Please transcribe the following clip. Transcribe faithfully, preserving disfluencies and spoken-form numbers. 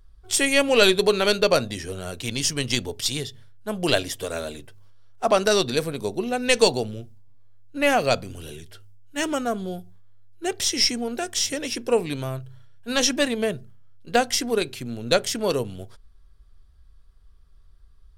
Και για μου λαλεί του μπορεί να μην το απαντήσω, να κινήσουμε και υποψίες. Να μου λαλείς τώρα λαλεί του. Απαντά το τηλέφωνο η κοκούλα, ναι κόκο μου. Ναι αγάπη μου λαλεί του. Ναι μάνα μου. Ναι ψυχή μου, εντάξει, δεν έχει πρόβλημα. Να σε περιμένω. Εντάξει μουρέκι μου, εντάξει μωρό μου.